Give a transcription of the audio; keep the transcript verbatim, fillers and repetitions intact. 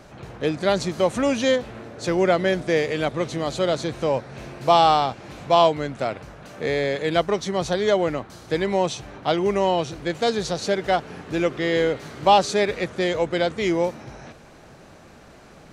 El tránsito fluye, seguramente en las próximas horas esto va, va a aumentar. Eh, en la próxima salida, bueno, tenemos algunos detalles acerca de lo que va a ser este operativo.